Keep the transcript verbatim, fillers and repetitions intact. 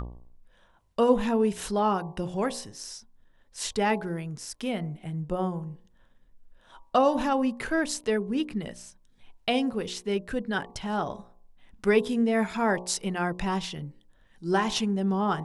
Oh, how he flogged the horses, staggering skin and bone. Oh, how he cursed their weakness, anguish they could not tell, breaking their hearts in our passion, lashing them on